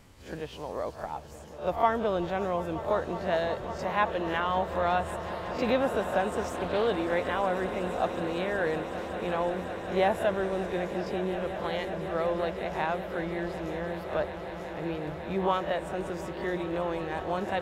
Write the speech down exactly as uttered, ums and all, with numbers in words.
traditional row crops. The Farm Bill in general is important to, to happen now for us, to give us a sense of stability. Right now everything's up in the air, and you know, yes, everyone's going to continue to plant and grow like they have for years and years, but I mean, you want that sense of security knowing that one type